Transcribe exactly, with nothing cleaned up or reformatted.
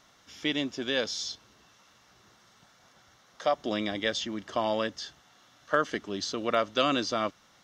fit into this coupling, I guess you would call it, perfectly. So what I've done is I've